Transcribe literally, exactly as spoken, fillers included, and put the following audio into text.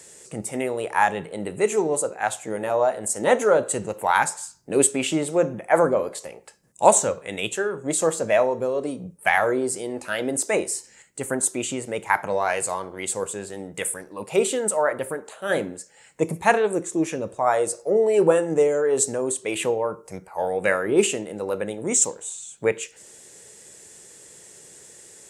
continually added individuals of Astrionella and Synedra to the flasks, no species would ever go extinct. Also, in nature, resource availability varies in time and space. Different species may capitalize on resources in different locations or at different times. The competitive exclusion applies only when there is no spatial or temporal variation in the limiting resource, which